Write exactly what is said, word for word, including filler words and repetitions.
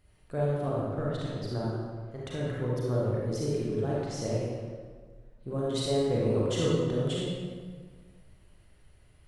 Grandfather pursed up his mouth and turned towards Mother as if he would like to say, "You understand bringing up children, don't you?"